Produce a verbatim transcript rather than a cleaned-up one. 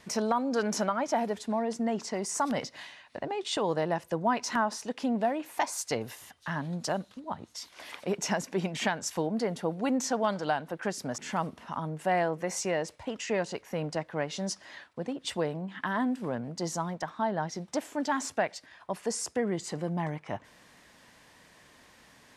To London tonight ahead of tomorrow's NATO summit. But they made sure they left the White House looking very festive and um, white. It has been transformed into a winter wonderland for Christmas. Trump unveiled this year's patriotic-themed decorations, with each wing and room designed to highlight a different aspect of the spirit of America.